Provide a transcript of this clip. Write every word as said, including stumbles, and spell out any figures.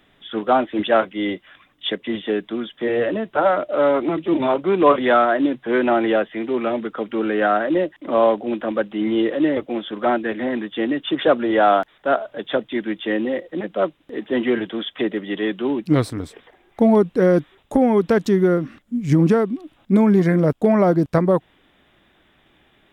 Sugang Simshaki, Shepti, Duspe, and it, not to Magu Loria, any Pernalia, Single Lamb, Coptolia, any Guntambadini, any Consugan, the land, the Jenny, Chief Shablia, a chapter to Jenny, and it's injury to spit if you do. Yes, Congo, Congo, touching Junja, no leader like Conlag, Tamba.